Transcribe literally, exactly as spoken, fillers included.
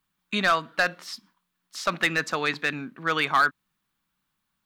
you know, that's something that's always been really hard